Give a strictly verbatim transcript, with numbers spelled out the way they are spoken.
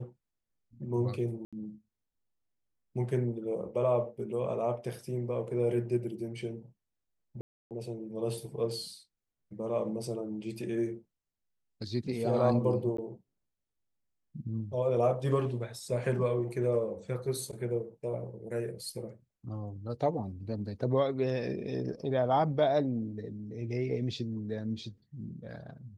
ممكن ممكن بلعب اللي هو ألعاب تختيم بقى وكده، ريد ديد ريديمشن مثلا، ذا لاست اوف اس. بلعب مثلا جي تي اي. جي تي اي في ألعاب عندي. برضو. مم. اه الألعاب دي برضو بحسها حلوة أوي كده، فيها قصة كده وبتاع، رايقة الصراحة. اه لا طبعا جامدة. طب هو ب- الالعاب بقى ال- اللي هي إيه، مش ال مش ال